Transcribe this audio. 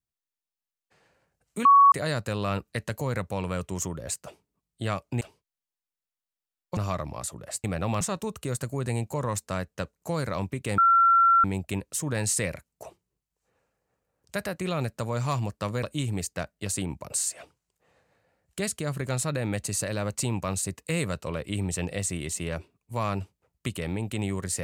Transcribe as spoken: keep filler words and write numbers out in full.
Yleisesti ajatellaan, että koira polveutuu sudesta. Ja niin on harmaa sudesta. Nimenomaan osa tutkijoista kuitenkin korostaa, että koira on pikemminkin suden serkku. Tätä tilannetta voi hahmottaa vielä ihmistä ja simpanssia. Keski-Afrikan sademetsissä elävät simpanssit eivät ole ihmisen esi-isiä, vaan pikemminkin juuri se.